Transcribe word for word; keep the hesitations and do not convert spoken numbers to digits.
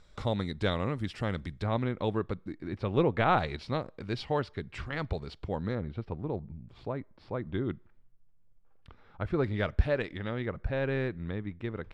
calming it down. I don't know if he's trying to be dominant over it, but it's a little guy. It's not. This horse could trample this poor man. He's just a little slight, slight dude. I feel like you got to pet it. You know, you got to pet it and maybe give it a